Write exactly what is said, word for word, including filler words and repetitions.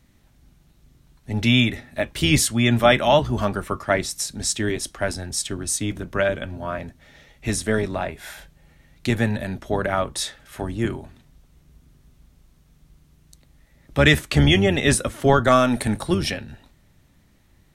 Indeed, at peace we invite all who hunger for Christ's mysterious presence to receive the bread and wine, his very life, given and poured out for you. But if communion is a foregone conclusion,